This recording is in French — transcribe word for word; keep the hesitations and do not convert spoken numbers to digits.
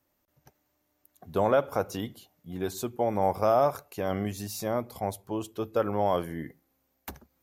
Dans la pratique, il est cependant rare qu'un musicien transpose totalement à vue.